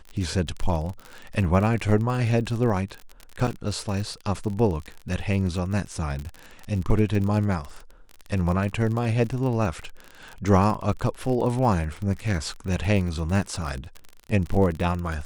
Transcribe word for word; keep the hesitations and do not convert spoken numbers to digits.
he said to Paul, and when I turn my head to the right, cut a slice off the bullock that hangs on that side, and put it in my mouth. And when I turn my head to the left, draw a cupful of wine from the cask that hangs on that side, and pour it down my